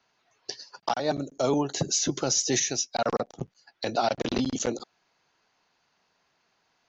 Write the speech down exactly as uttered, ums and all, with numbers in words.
I am an old, superstitious Arab, and I believe in